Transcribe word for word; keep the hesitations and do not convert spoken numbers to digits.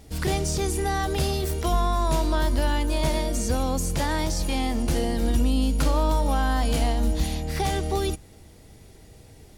Wkręć się z nami w pomaganie, zostań świętym Mikołajem.